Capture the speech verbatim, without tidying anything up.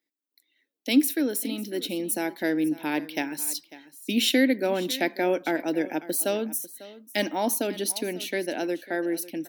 Thanks for listening to the Chainsaw Carving Podcast. Be sure to go and check out our other episodes, and also just to ensure that other carvers can